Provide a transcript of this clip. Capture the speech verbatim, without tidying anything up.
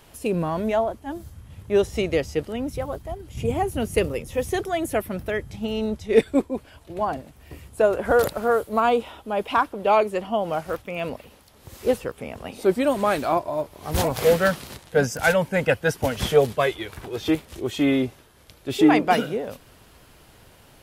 See mom yell at them. You'll see their siblings yell at them. She has no siblings. Her siblings are from thirteen to one. So her, her, my, my pack of dogs at home are her family. Is her family. So if you don't mind, I'll, I'll, I want to hold her because I don't think at this point she'll bite you. Will she? Will she? Does she? She might bite you.